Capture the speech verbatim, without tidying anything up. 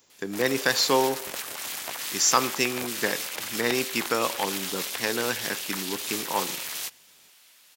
The manifesto is something that many people on the panel have been working on.